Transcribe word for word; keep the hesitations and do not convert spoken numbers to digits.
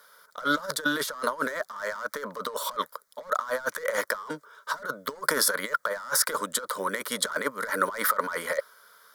اللہ جل شانہ نے آیات بدو خلق اور آیات احکام ہر دو کے ذریعے قیاس کے حجت ہونے کی جانب رہنمائی فرمائی ہے۔